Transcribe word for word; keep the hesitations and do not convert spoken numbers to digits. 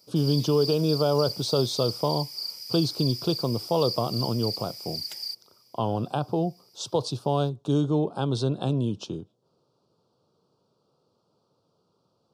If you've enjoyed any of our episodes so far, please can you click on the follow button on your platform. I'm on Apple, Spotify, Google, Amazon and YouTube.